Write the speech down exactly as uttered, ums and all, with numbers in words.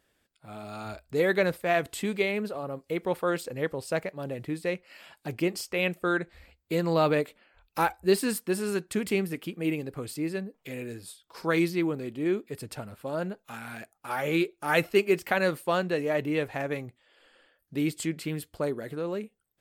Uh, they're going to have two games on um, April first and April second, Monday and Tuesday, against Stanford in Lubbock. I, this is this is a, two teams that keep meeting in the postseason, and it is crazy when they do. It's a ton of fun. I I I think it's kind of fun to the idea of having these two teams play regularly.